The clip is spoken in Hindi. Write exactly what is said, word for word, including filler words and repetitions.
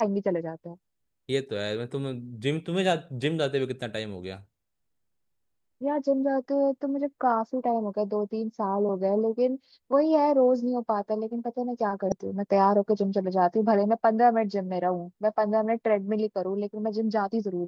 टाइम भी चले जाता है। ये तो है। मैं तुम जिम तुम्हें जा, जिम जाते हुए कितना टाइम हो गया? यार जिम जाते हुए तो मुझे काफी टाइम हो गया, दो तीन साल हो गए, लेकिन वही है, रोज नहीं हो पाता। लेकिन पता है मैं क्या करती हूँ, मैं तैयार होकर जिम चले जाती हूँ, भले मैं पंद्रह मिनट जिम में रहूँ, मैं पंद्रह मिनट ट्रेडमिल ही करूँ, लेकिन मैं जिम जाती जरूर